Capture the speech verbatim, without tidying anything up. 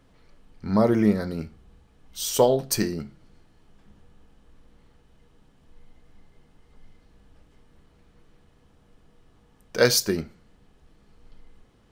Marigliani, salty. Tasty.